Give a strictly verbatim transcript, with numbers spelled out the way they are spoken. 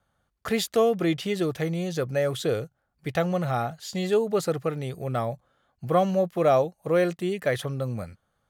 ख्रीष्ट ब्रैथि जौथायनि जोबनायावसो बिथांमोनहा स्निजौ बोसोरफोरनि उनाव ब्रह्मपुरआव रयेल्टी गायसनदोंमोन।